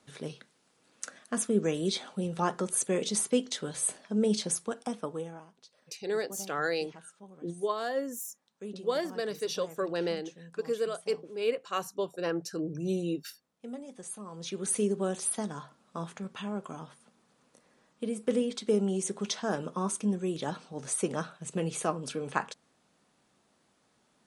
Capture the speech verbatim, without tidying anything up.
As we read, we invite God's Spirit to speak to us and meet us wherever we are at. Itinerant starring was was beneficial for women because it it made it possible for them to leave. In many of the Psalms, you will see the word Selah after a paragraph. It is believed to be a musical term asking the reader, or the singer, as many psalms are in fact,